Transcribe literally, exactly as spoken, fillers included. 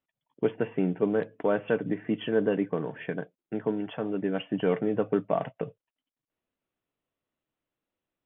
Questa sindrome può essere difficile da riconoscere, incominciando diversi giorni dopo il parto.